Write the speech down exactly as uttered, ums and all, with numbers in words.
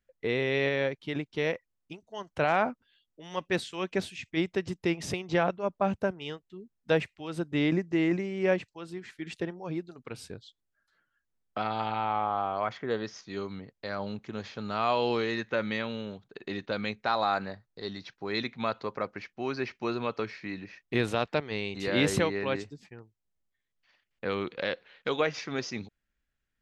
é que ele quer encontrar uma pessoa que é suspeita de ter incendiado o apartamento da esposa dele, dele e a esposa e os filhos terem morrido no processo. Ah, eu acho que deve ver esse filme. É um que no final ele também é um, ele também tá lá, né? Ele, tipo, ele que matou a própria esposa e a esposa matou os filhos. E Exatamente. Esse é aí o plot ele. do filme. Eu, é, eu gosto de filme assim,